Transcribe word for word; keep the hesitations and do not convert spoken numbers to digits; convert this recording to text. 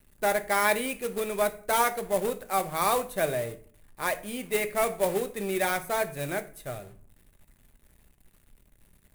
तरकारीक गुणवत्ताक बहुत अभाव छलैक आ ई देखब बहुत निराशाजनक छल।